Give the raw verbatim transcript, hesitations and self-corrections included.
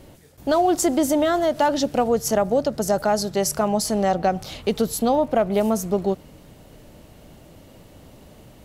На улице Безымянной также проводится работа по заказу ТСК Мосэнерго. И тут снова проблема с благоустройством.